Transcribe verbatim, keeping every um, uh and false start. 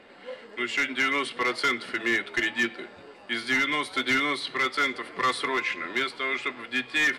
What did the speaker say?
Но сегодня девяносто процентов имеют кредиты. Из девяноста — девяносто процентов просрочено. Вместо того, чтобы в детей